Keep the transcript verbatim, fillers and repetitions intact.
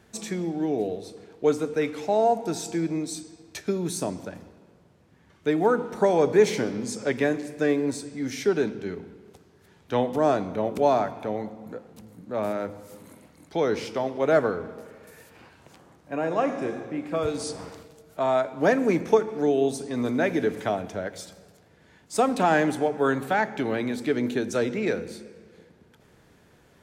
two rules was that they called the students to something. They weren't prohibitions against things you shouldn't do. Don't run, don't walk, don't uh, push, don't whatever. And I liked it because uh, when we put rules in the negative context, sometimes what we're in fact doing is giving kids ideas.